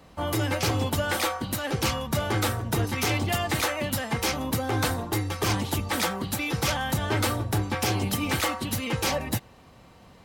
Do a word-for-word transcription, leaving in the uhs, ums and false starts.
महबूबा महबूबा बस ये जान ले महबूबा, आशिक हूँ दीवाना हूँ, तेरे लिए कुछ भी कर